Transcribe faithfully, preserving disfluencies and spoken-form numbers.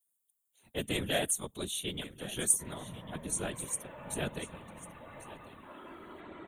Это является воплощением торжественного обязательства, взятой